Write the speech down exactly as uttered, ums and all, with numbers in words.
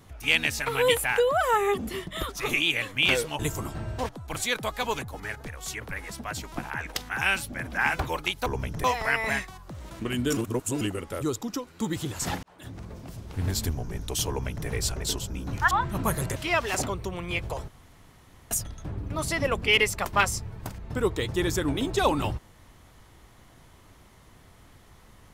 ¿Tienes, hermanita? ¡Oh, Stuart! Sí, el mismo. Teléfono. Por, por cierto, acabo de comer, pero siempre hay espacio para algo más, ¿verdad, gordito? Lo me interesa. Eh. Brindemos Drops libertad. Yo escucho, tú vigilas. En este momento solo me interesan esos niños. Apaga el teléfono. ¿Qué hablas con tu muñeco? No sé de lo que eres capaz. ¿Pero qué? ¿Quieres ser un ninja o no?